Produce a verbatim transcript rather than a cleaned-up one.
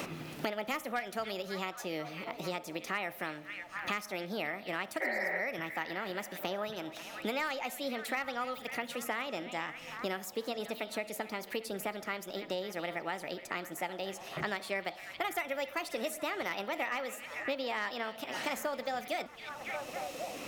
When, when Pastor Horton told me that he had to he had to retire from pastoring here, you know, I took him at his word, and I thought, you know, he must be failing. And, and then now I, I see him traveling all over the countryside, and uh, you know, speaking at these different churches, sometimes preaching seven times in eight days, or whatever it was, or eight times in seven days. I'm not sure, but then I'm starting to really question his stamina and whether I was maybe, uh, you know, kind of sold the bill of goods.